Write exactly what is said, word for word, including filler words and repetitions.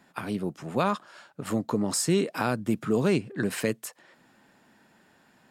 arrivent au pouvoir, vont commencer à déplorer le fait